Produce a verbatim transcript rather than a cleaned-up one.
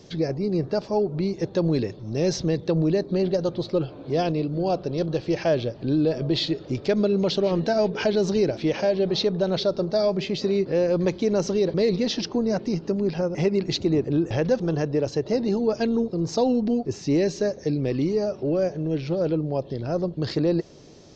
قاعدين ينتفعوا بالتمويلات، الناس ما التمويلات ما قاعده توصل لهم، يعني المواطن يبدا في حاجه باش يكمل المشروع نتاعو بحاجه صغيره، في حاجه باش يبدا النشاط نتاعو باش يشري ماكينه صغيره، ما يلقاش شكون يعطيه التمويل هذا. هذه الاشكاليه. الهدف من هالدراسات هذه هو انه نصوبوا السياسه الماليه ونوجهوها للمواطنين هذا من خلال